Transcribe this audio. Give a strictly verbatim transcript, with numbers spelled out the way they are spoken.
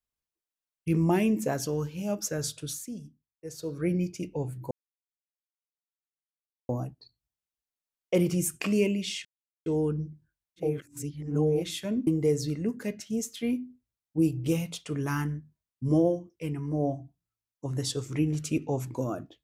reminds us or helps us to see the sovereignty of God. And it is clearly shown of the creation. And as we look at history, we get to learn more and more of the sovereignty of God.